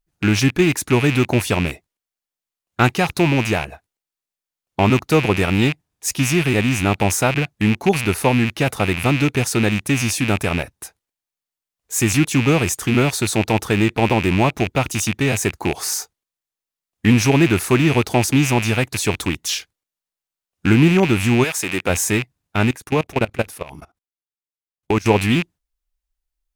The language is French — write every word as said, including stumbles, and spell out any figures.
Le G P Explorer deux confirmé. Un carton mondial. En octobre dernier, Skeezy réalise l'impensable, une course de Formule quatre avec vingt-deux personnalités issues d'Internet. Ces youtubeurs et streamers se sont entraînés pendant des mois pour participer à cette course. Une journée de folie retransmise en direct sur Twitch. Le million de viewers est dépassé, un exploit pour la plateforme. Aujourd'hui,